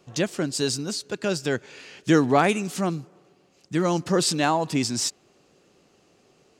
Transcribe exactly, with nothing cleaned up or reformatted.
differences, and this is because they're they're writing from their own personalities and